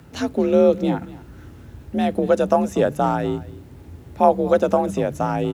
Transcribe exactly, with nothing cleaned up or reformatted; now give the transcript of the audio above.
ถ้ากูเลิกเนี่ยแม่กูก็จะต้องเสียใจพ่อกูก็จะต้องเสียใจ